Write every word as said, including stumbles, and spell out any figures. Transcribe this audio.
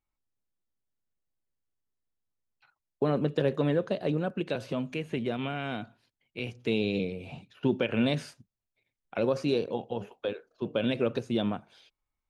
Bueno, me te recomiendo que hay una aplicación que se llama este, Super N E S, algo así, eh, o, o Super, Super N E S creo que se llama.